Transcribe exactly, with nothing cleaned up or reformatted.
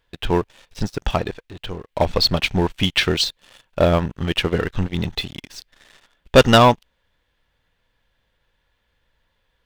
editor, since the PyDev editor offers much more features um, which are very convenient to use. But now